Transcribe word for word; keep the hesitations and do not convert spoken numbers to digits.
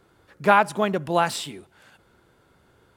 God's going to bless you.